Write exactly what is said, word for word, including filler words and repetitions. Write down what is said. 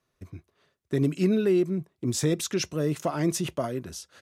Denn im Innenleben, im Selbstgespräch vereint sich beides.